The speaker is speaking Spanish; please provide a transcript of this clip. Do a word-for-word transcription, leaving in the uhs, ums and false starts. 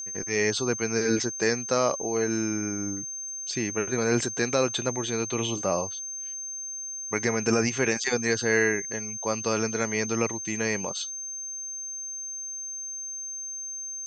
De eso depende del setenta o el... Sí, prácticamente el setenta al ochenta por ciento de tus resultados. Prácticamente la diferencia vendría a ser en cuanto al entrenamiento, la rutina y demás.